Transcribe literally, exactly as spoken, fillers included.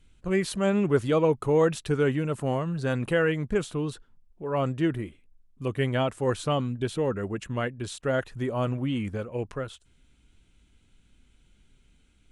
Policemen with yellow cords to their uniforms and carrying pistols were on duty, looking out for some disorder which might distract the ennui that oppressed them.